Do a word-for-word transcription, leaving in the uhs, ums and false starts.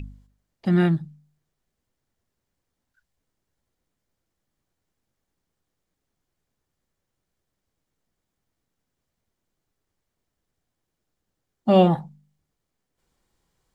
تمام. اه.